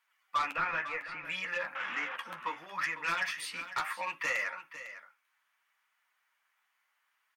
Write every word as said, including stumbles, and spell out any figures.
Pendant la guerre civile, les troupes rouges et blanches s'y affrontèrent.